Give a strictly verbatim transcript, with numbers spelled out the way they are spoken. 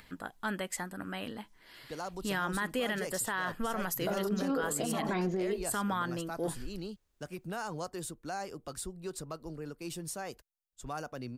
anteeksi antanut meille. Ja mä tiedän, että sä varmasti yhdyt mukaan siihen samaan niin kuin... Lakip na ang water supply ug pagsugyot sa bagong relocation site. Sumala pa ni